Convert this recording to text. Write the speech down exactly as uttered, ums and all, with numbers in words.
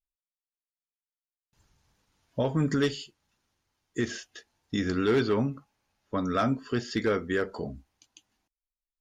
Hoffentlich ist diese Lösung von langfristiger Wirkung.